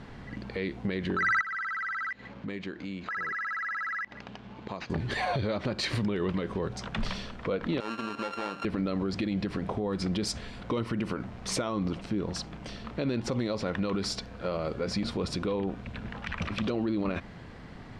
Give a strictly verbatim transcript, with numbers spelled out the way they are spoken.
A major, major E chord. Possibly. I'm not too familiar with my chords. But, you know, you can just mess around with different numbers, getting different chords, and just going for different sounds and feels. And then something else I've noticed uh, that's useful is to go, if you don't really want to